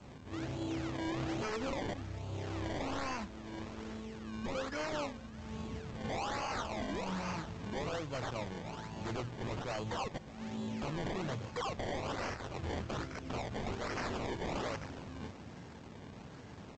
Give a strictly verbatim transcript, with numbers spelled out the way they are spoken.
Moral bakalım. Gidip bunu kalma. Anlatılmadı.